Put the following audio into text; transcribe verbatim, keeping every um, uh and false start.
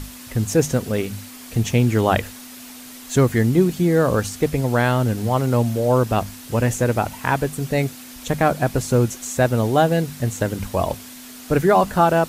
consistently can change your life. So if you're new here or skipping around and want to know more about what I said about habits and things, check out episodes seven eleven and seven twelve. But if you're all caught up,